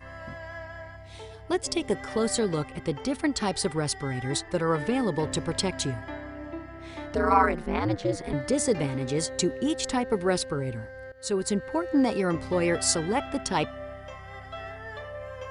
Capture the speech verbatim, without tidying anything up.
Let's take a closer look at the different types of respirators that are available to protect you. There are advantages and disadvantages to each type of respirator, so it's important that your employer select the type